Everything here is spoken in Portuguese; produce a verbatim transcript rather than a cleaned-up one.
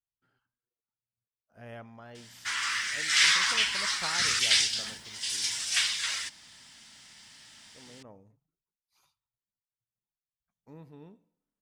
É, mas é impressionante como é caro viajar pra Mercury Street. Também não. Uhum.